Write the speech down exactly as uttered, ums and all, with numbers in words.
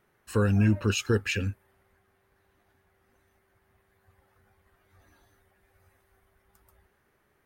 for a new prescription.